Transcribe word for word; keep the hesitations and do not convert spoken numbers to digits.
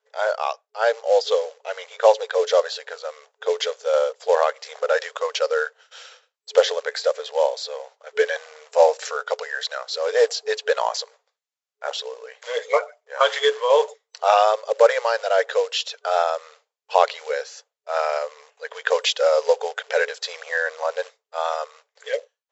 I, I, I'm also, I mean, he calls me coach, obviously, because I'm coach of the floor hockey team, but I do coach other Special Olympics stuff as well, so I've been involved for a couple years now, so it's it's been awesome. Absolutely. Nice. Yeah. How'd you get involved? Um, a buddy of mine that I coached um, hockey with, um, like we coached a local competitive team here in London. Um, yep.